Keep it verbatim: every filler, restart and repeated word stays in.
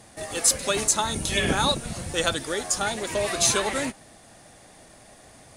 It's Playtime came out. They had a great time with all the children.